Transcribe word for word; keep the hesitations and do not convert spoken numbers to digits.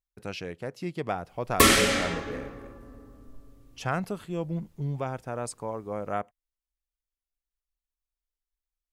تا شرکتیه که بعدها تبدیل شد به چند تا خیابون اونورتر از کارگاه ربط